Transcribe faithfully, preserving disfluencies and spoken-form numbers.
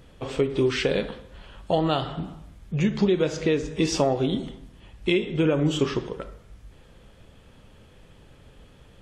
Feuilleté au chair, on a du poulet basquez et sans riz et de la mousse au chocolat.